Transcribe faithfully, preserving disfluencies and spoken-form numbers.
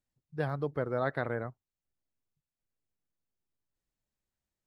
dejando perder la carrera.